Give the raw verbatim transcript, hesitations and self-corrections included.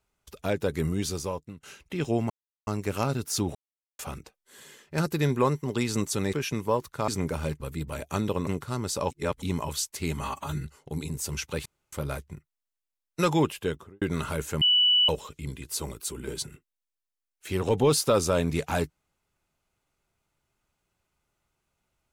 alter Gemüsesorten, die Roman geradezu fand. Er hatte den blonden Riesen zunächst zwischen Wortkasen gehalten, aber wie bei anderen kam es auch ihm aufs Thema an, um ihn zum Sprechen zu verleiten. Na gut, der Krüden half für auch, ihm die Zunge zu lösen. Viel robuster seien die alten